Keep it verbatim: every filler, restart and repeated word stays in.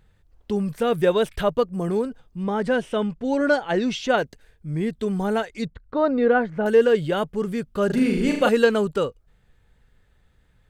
तुमचा व्यवस्थापक म्हणून माझ्या संपूर्ण आयुष्यात मी तुम्हाला इतकं निराश झालेलं यापूर्वी कधीही पाहिलं नव्हतं.